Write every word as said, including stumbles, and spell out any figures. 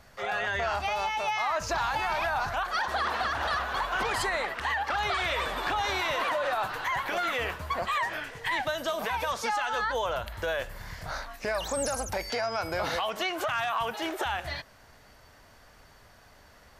야야야. 아 진짜 아니야 아니야.不行，可以可以可以啊，可以。一分钟只要跳十下就过了，对。 그냥 혼자서 백 개 하면 안 돼요? 好精彩哦，好精彩！